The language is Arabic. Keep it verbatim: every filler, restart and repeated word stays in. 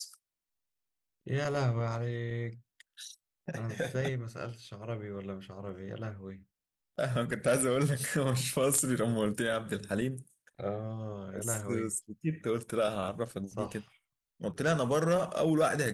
يا لهوي عليك. انا ازاي ما سألتش عربي ولا مش عربي؟ يا لهوي. أنا كنت عايز أقول لك هو مش مصري لما قلت لي عبد الحليم. اه يا بس لهوي. سكت قلت لا هعرفك دي كده. صح. قلت لها أنا بره أول واحد